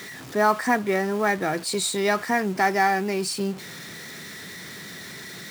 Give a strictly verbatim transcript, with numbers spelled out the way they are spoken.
不要看别人的外表，其实要看大家的内心。